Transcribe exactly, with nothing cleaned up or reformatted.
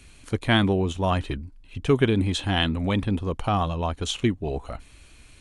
The candle was lighted. He took it in his hand and went into the parlour like a sleepwalker.